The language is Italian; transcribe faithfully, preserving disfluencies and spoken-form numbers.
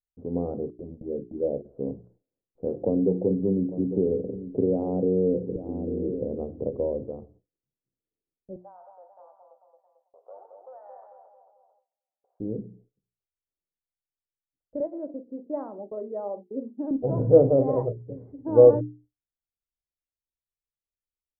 consumare quindi è diverso. Cioè, quando consumi più che creare, quindi è un'altra cosa. Esatto, esatto. Comunque, Sì? credo che ci siamo con gli hobby. Non so se... Va No,